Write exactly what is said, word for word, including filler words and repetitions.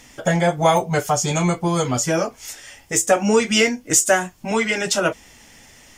Tanga, wow, me fascinó, me pudo demasiado. Está muy bien, está muy bien hecha la...